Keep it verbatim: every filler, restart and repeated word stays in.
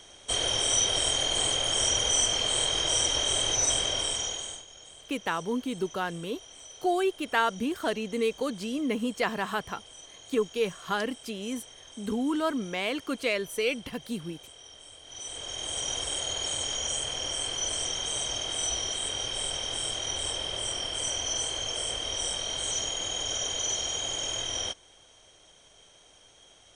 کتابوں کی دکان میں کوئی کتاب بھی خریدنے کو جی نہیں چاہ رہا تھا کیونکہ ہر چیز دھول اور میل کچیل سے ڈھکی ہوئی تھی۔